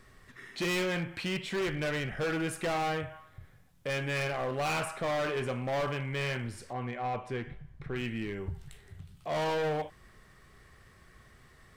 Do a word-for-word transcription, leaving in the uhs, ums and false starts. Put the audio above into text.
Jalen Petrie, I've never even heard of this guy. And then our last card is a Marvin Mims on the Optic preview. Oh,